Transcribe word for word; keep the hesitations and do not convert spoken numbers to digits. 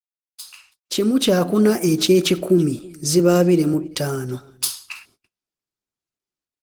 Kimu kyakuna eky'ekikumi ziba abiri mu ttaano.